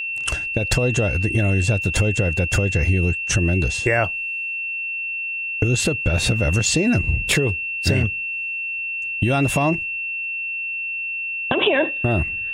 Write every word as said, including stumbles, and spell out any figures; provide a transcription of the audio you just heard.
That toy drive, you know, he was at the toy drive. That toy drive, he looked tremendous. Yeah. It was the best I've ever seen him. True. Same. Yeah. You on the phone? I'm here. Oh.